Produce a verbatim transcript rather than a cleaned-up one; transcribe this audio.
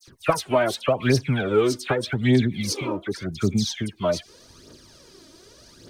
That's why I stopped listening to those types of music myself, because it doesn't suit my